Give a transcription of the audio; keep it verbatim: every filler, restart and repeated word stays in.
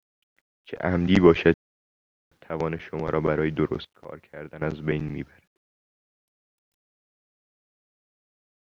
که عمدی باشد توان شما را برای درست کار کردن از بین میبرد.